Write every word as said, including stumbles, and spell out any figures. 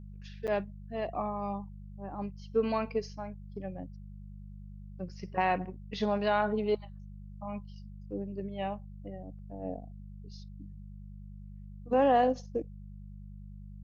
Je fais à peu près un, ouais, un petit peu moins que cinq kilomètres. Donc c'est pas beaucoup. J'aimerais bien arriver à cinq sur une demi-heure et après, euh, plus. Voilà, c'est